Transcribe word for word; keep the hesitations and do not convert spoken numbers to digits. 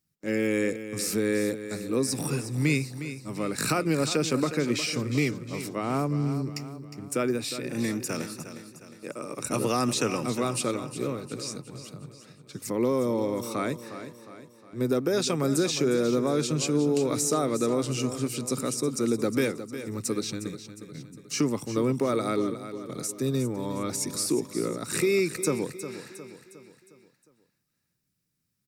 ואני לא זוכר מי, אבל אחד מראשי השב"כ הראשונים, אברהם, נמצא לי את השם. אני אמצא לך. אברהם שלום. אברהם שלום. שכבר לא חי. מדבר שם על זה שהדבר הראשון שהוא עשה, והדבר הראשון שהוא חושב שצריך לעשות, זה לדבר עם הצד השני. שוב, אנחנו מדברים פה על פלסטינים או על הסכסוך, הכי קצוות.